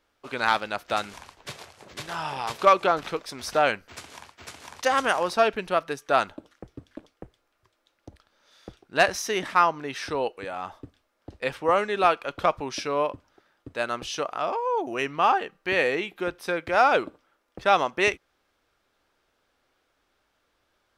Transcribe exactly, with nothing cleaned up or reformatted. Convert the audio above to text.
we're going to have enough done. No, I've got to go and cook some stone. Damn it, I was hoping to have this done. Let's see how many short we are. If we're only like a couple short, then I'm sure... Oh, we might be good to go. Come on, be...